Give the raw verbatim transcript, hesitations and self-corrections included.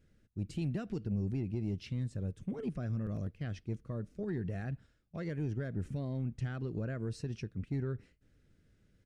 We teamed up with the movie to give you a chance at a twenty-five hundred dollars cash gift card for your dad. All you got to do is grab your phone, tablet, whatever, sit at your computer,